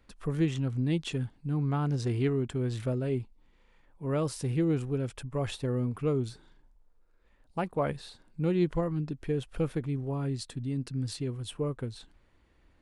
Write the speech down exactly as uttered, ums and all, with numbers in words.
the provision of nature, no man is a hero to his valet, or else the heroes would have to brush their own clothes. Likewise, no department appears perfectly wise to the intimacy of its workers.